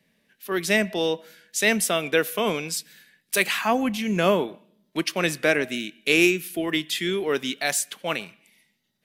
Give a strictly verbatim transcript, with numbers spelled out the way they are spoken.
For example, Samsung, their phones, it's like, how would you know which one is better, the A forty-two or the S twenty?